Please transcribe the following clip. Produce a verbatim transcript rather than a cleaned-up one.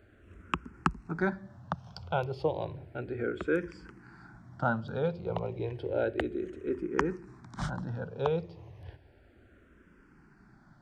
okay, and so on. And here six times eight, yeah, we're going to add eighty-eight, eighty-eight, and here eight